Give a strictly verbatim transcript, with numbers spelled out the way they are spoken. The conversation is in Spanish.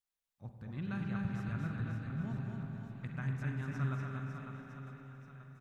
obtenerlas y apreciarlas del mismo modo. Estas enseñanzas las